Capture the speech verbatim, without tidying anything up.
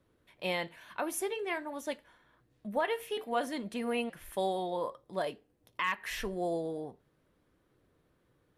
And I was sitting there and I was like, what if he wasn't doing full, like, actual